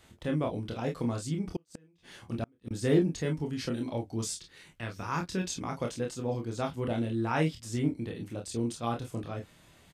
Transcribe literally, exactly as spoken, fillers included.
September um drei Komma sieben Prozent und damit im selben Tempo wie schon im August erwartet. Marco hat es letzte Woche gesagt, wurde eine leicht sinkende Inflationsrate von drei